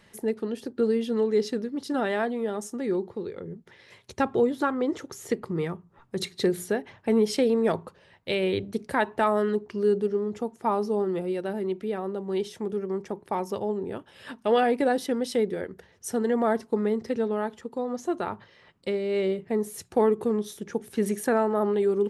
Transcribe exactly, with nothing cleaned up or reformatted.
Ne konuştuk, delusional yaşadığım için hayal dünyasında yok oluyorum. Kitap o yüzden beni çok sıkmıyor açıkçası. Hani şeyim yok. E, dikkat dağınıklığı durumum çok fazla olmuyor ya da hani bir anda mayışma durumum çok fazla olmuyor. Ama arkadaşlarıma şey diyorum. Sanırım artık o mental olarak çok olmasa da e, hani spor konusu çok fiziksel anlamda yorulup